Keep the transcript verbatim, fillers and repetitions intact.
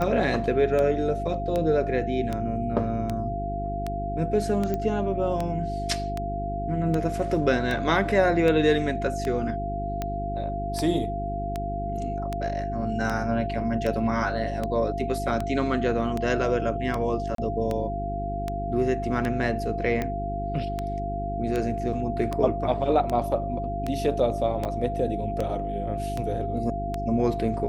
Ma veramente per il fatto della creatina non... mi è persa una settimana proprio... non è andata affatto bene, ma anche a livello di alimentazione. Eh, sì. Vabbè, non, non è che ho mangiato male, tipo stamattina ho mangiato la Nutella per la prima volta dopo due settimane e mezzo, tre. Mi sono sentito molto in colpa. Ma, ma, ma, ma, ma dici a tua mamma, smettila di comprarmi la Nutella. Mi sono sentito molto in colpa.